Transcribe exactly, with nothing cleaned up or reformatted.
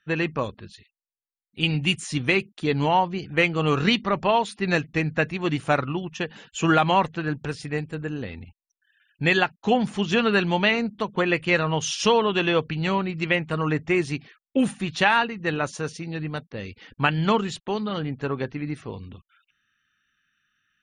delle ipotesi. Indizi vecchi e nuovi vengono riproposti nel tentativo di far luce sulla morte del presidente dell'E N I. Nella confusione del momento, quelle che erano solo delle opinioni diventano le tesi ufficiali dell'assassinio di Mattei, ma non rispondono agli interrogativi di fondo.